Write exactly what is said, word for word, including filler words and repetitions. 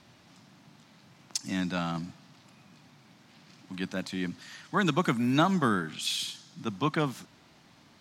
And um, we'll get that to you. We're in the book of Numbers, the book of